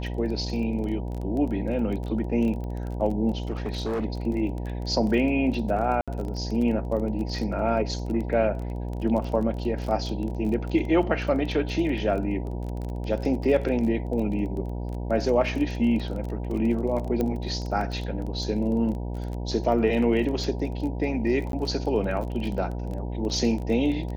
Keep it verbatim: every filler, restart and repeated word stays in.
de coisa assim no YouTube, né? No YouTube tem alguns professores que são bem didatas, assim, na forma de ensinar, explica de uma forma que é fácil de entender, porque eu, particularmente, eu tive já livro, já tentei aprender com o livro, mas eu acho difícil, né? Porque o livro é uma coisa muito estática, né? Você não... Você tá lendo ele, você tem que entender, como você falou, né? Autodidata, né? O que você entende,